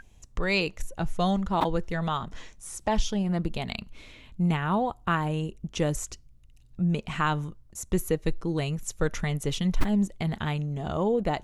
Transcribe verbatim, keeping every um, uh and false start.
breaks a phone call with your mom, especially in the beginning. Now I just have specific lengths for transition times, and I know that